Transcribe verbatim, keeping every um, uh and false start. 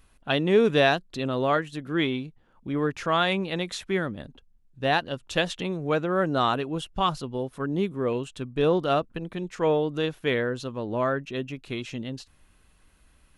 I knew that, in a large degree, we were trying an experiment, that of testing whether or not it was possible for Negroes to build up and control the affairs of a large education institution.